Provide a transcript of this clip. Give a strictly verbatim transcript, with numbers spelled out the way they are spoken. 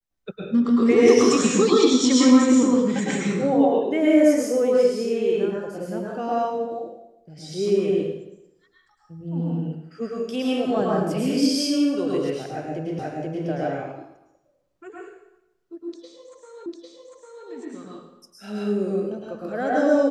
なんか上とかすごい引き締まりそうなんですけど。もう、で、すごいし、なんか背中もだし、うーん、腹筋も、ま、なん全身運動ですか、やってみたやってみたら。あれ、腹筋も使うんですか？使う、なんか体